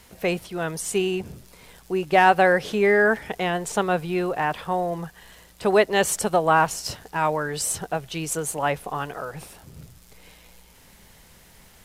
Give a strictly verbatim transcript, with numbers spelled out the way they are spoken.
Faith U M C. We gather here, and some of you at home, to witness to the last hours of Jesus' life on earth.